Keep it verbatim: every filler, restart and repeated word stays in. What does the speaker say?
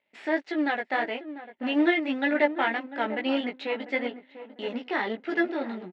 റിസർച്ചും നടത്താതെ നിങ്ങൾ നിങ്ങളുടെ പണം കമ്പനിയിൽ നിക്ഷേപിച്ചതിൽ എനിക്ക് അത്ഭുതം തോന്നുന്നു.